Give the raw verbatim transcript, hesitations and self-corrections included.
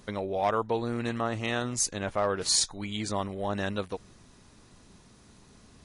a water balloon in my hands, and if I were to squeeze on one end of the